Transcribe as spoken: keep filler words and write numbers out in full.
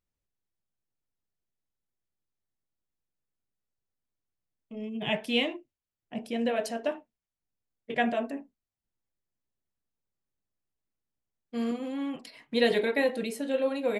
Mm, ¿A quién? ¿A quién de bachata? ¿Qué cantante? Mm, Mira, yo creo que de Turizo yo lo único que